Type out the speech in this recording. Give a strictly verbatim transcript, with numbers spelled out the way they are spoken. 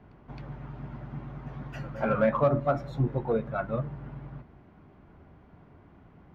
A lo mejor pasas un poco de calor.